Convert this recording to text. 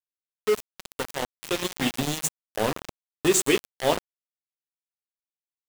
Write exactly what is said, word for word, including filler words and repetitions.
released on this week on